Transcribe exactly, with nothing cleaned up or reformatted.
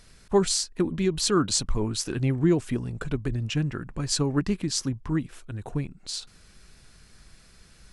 Of course, it would be absurd to suppose that any real feeling could have been engendered by so ridiculously brief an acquaintance.